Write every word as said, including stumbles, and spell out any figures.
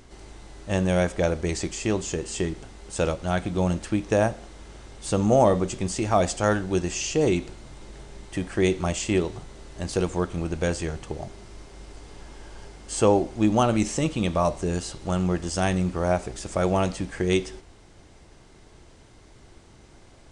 And there I've got a basic shield shape set up. Now I could go in and tweak that some more, but you can see how I started with a shape to create my shield instead of working with the Bezier tool. So we want to be thinking about this when we're designing graphics. If I wanted to create